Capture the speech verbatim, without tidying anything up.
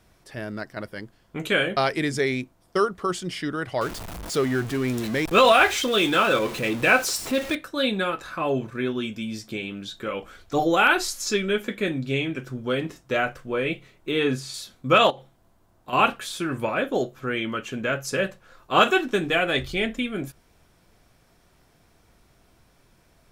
ten, that kind of thing. Okay. Uh, it is a third-person shooter at heart, so you're doing... Well, actually not okay. That's typically not how really these games go. The last significant game that went that way is, well, Ark Survival, pretty much, and that's it. Other than that, I can't even...